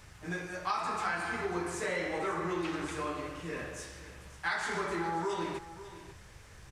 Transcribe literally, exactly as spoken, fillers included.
And then oftentimes people would say, well, they're really resilient kids. Actually, what they were really